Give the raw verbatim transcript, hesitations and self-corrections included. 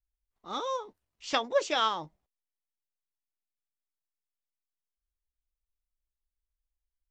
啊，想不想？